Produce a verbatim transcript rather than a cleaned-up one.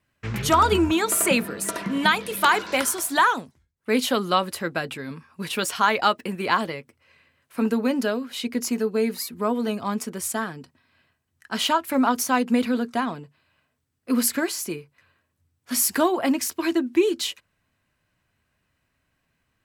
Jolly Meal Savers, ninety-five pesos lang. Rachel loved her bedroom, which was high up in the attic. From the window, she could see the waves rolling onto the sand. A shout from outside made her look down. It was Kirsty. Let's go and explore the beach.